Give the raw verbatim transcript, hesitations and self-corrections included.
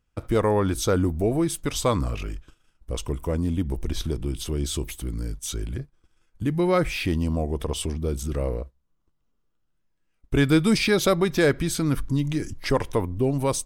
от первого лица любого из персонажей, поскольку они либо преследуют свои собственные цели, либо вообще не могут рассуждать здраво. Предыдущие события описаны в книге «Чертов дом. Восстание».